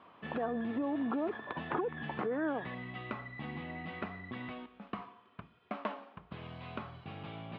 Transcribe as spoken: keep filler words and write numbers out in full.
Now you good, good girl.